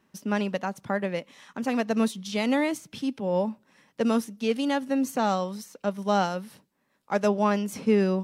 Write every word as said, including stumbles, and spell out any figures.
money, but that's part of it. I'm talking about the most generous people, the most giving of themselves, of love, are the ones who